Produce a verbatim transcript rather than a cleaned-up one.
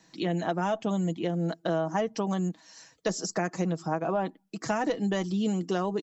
ihren Erwartungen, mit ihren äh, Haltungen. Das ist gar keine Frage. Aber gerade in Berlin, glaube